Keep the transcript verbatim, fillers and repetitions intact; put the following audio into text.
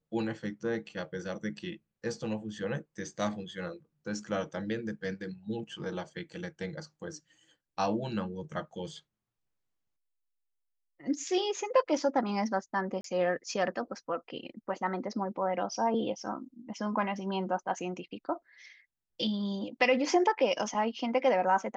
un efecto de que a pesar de que esto no funcione, te está funcionando. Entonces, claro, también depende mucho de la fe que le tengas, pues, a una u otra cosa. Sí, siento que eso también es bastante cier- cierto, pues porque pues la mente es muy poderosa y eso es un conocimiento hasta científico. Y, pero yo siento que, o sea, hay gente que de verdad hace